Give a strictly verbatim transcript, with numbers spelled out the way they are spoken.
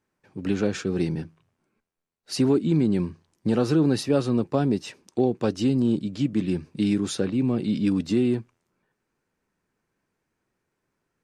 в ближайшее время. С его именем неразрывно связана память о падении и гибели Иерусалима и Иудеи,